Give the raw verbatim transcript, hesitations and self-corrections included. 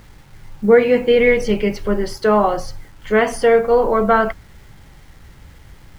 Were your theatre tickets for the stalls, dress circle or balcony?